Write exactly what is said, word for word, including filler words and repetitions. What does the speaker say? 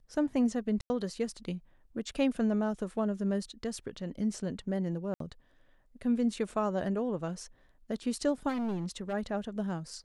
Some things have been told us yesterday, which came from the mouth of one of the most desperate and insolent men in the world, convince your father and all of us that you still find means to write out of the house.